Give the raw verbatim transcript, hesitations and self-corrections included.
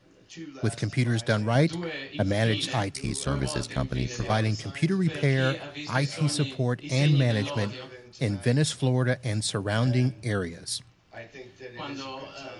With computers done right, a managed I T services company providing computer repair, I T support, and management in Venice, Florida, and surrounding areas.